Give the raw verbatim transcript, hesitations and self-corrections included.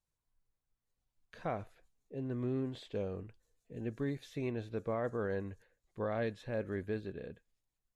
Cuff in The Moonstone, and a brief scene as the barber in Brideshead Revisited.